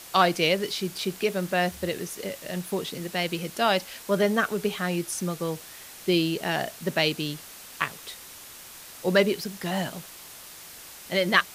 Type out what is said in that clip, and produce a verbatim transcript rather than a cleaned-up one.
idea that she'd, she'd given birth, but it was it, unfortunately the baby had died, well, then that would be how you'd smuggle the uh, the baby out. Or maybe it was a girl. And in that